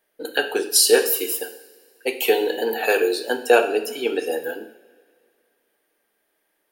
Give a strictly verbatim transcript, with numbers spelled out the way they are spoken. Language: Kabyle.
akked tsertit akken ad nḥerrez Internet i yimdanen.